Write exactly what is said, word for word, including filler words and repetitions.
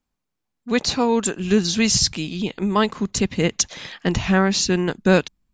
Witold Luzzwisky, Michael Tippett and Harrison Burton.